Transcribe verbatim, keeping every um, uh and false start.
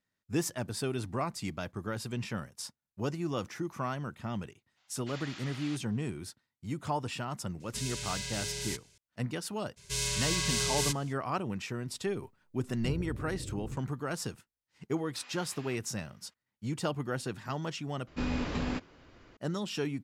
This episode is brought to you by Progressive Insurance. Whether you love true crime or comedy, celebrity interviews or news, you call the shots on what's in your podcast queue. And guess what? Now you can call them on your auto insurance too with the Name Your Price tool from Progressive. It works just the way it sounds. You tell Progressive how much you want to, and they'll show you